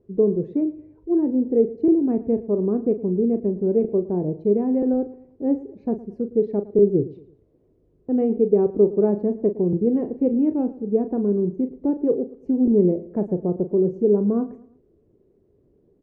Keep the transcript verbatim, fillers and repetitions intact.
Dondușeni, una dintre cele mai performante combine pentru recoltarea cerealelor, S șase sute șaptezeci. Înainte de a procura această combină, fermierul a studiat amănunțit toate opțiunile ca să poată folosi la max